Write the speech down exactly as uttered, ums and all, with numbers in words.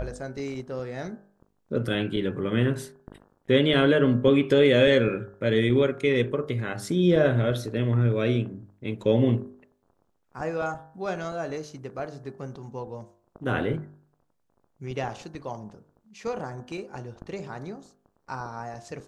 Hola Santi, ¿todo bien? Todo tranquilo, por lo menos. Te venía a hablar un poquito hoy, a ver, para averiguar qué deportes hacías, a ver si tenemos algo ahí en, en común. Ahí va. Bueno, dale, si te parece te cuento un poco. Dale. Mirá, yo te comento. Yo arranqué a los tres años a hacer